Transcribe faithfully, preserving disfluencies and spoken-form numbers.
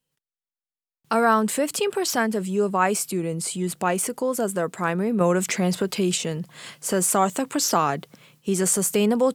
Around fifteen percent of U of I students use bicycles as their primary mode of transportation, says Sarthak Prasad. He's a sustainable